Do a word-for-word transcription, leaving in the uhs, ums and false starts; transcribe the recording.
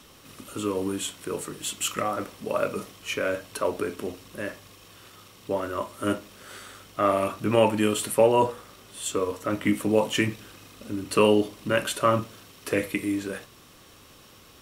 As always, feel free to subscribe, whatever, share, tell people, eh, why not, eh? Uh, there'll be more videos to follow, so thank you for watching, and until next time, take it easy.